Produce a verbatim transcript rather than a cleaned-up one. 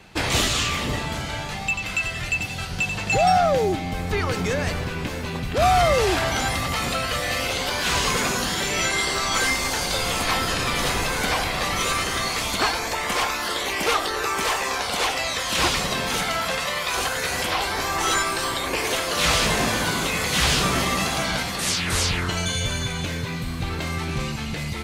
Woo! Feeling good. Woo!